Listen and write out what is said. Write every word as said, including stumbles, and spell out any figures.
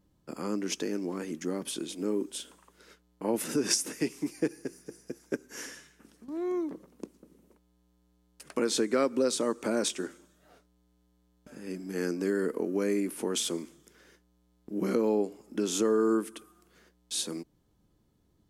I understand why he drops his notes off of this thing. But I say, God bless our pastor. Amen. They're away for some well-deserved, some